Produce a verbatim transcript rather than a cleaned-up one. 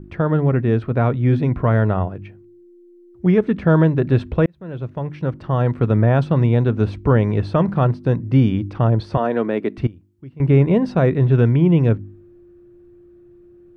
determine what it is without using prior knowledge. We have determined that displacement as a function of time for the mass on the end of the spring is some constant d times sine omega t. We can gain insight into the meaning of